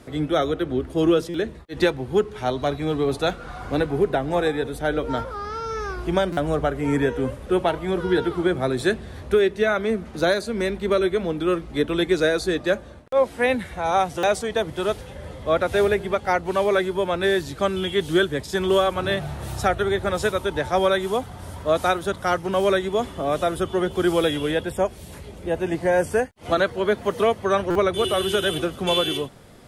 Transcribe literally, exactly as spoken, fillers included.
পার্কিংটো আগতে বহুত সৰু আছিলে এতিয়া বহুত ভাল পার্কিংৰ ব্যৱস্থা মানে বহুত ডাঙৰ এৰিয়াটো চাই লওক না কিমান ডাঙৰ পার্কিং এৰিয়াটো তো পার্কিংৰ সুবিধাটো খুবেই ভাল হৈছে তো এতিয়া আমি যাই আছো মেইন কিবালৈকে মন্দিৰৰ গেটলৈকে যাই আছো এতিয়া তো ফ্ৰেন্ড যাই আছো এটা ভিতৰত তাতে বলে কিবা কাৰ্ড বনাব লাগিব মানে যিখন নেকি ডুৱেল ভ্যাকচিন লোৱা মানে সাৰ্টিফিকেটখন আছে তাতে দেখাব লাগিব তাৰ পিছত কাৰ্ড বনাব লাগিব তাৰ পিছত প্ৰৱেশ কৰিব লাগিব ইয়াতে সব ইয়াতে লিখা আছে মানে প্ৰৱেশ পত্ৰ প্ৰদান কৰিব লাগিব তাৰ পিছত ভিতৰত সোমাব দিব